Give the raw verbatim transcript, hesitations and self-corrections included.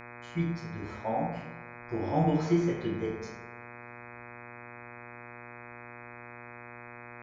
Suite de Franck pour rembourser cette dette.